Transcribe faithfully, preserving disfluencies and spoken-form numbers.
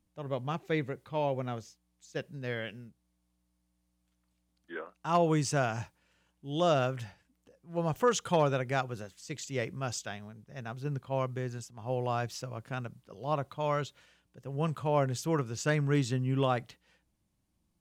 thought about my favorite car when I was sitting there, and yeah, I always uh, loved. Well, my first car that I got was a sixty-eight Mustang, and I was in the car business my whole life, so I kind of a lot of cars. But the one car, and it's sort of the same reason you liked